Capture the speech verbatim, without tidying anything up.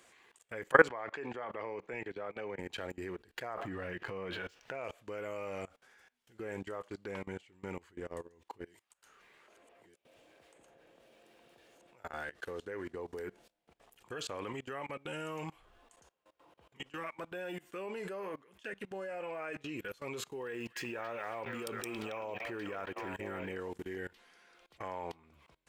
Hey, first of all, I couldn't drop the whole thing because y'all know we ain't trying to get hit with the copyright cause and stuff. But uh, go ahead and drop this damn instrumental for y'all real quick. All right, cause there we go. But first of all, let me drop my damn. Let me drop my damn. You feel me? Go, go check your boy out on I G. That's underscore A T. I, I'll be updating y'all periodically here and there over there. Um,